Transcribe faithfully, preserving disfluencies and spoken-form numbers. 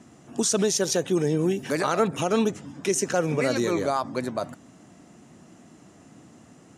उस समय चर्चा क्यों नहीं हुई? आनंद फानन में कैसे कानून बना दिया गया? आप गजब बात